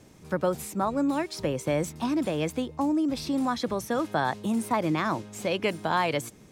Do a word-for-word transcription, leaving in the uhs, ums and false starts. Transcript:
For both small and large spaces, Anabei is the only machine washable sofa inside and out. Say goodbye to